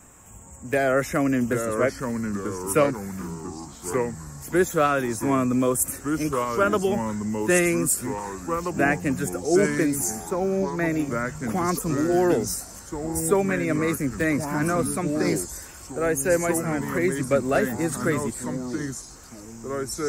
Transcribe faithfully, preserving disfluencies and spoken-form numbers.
that are shown in business, right? Shown in business. So, so spirituality is one of the most incredible most things incredible that can just open so many quantum portals, so, so many amazing things. I know some things that I say might sound crazy, but life is crazy. Some things that I say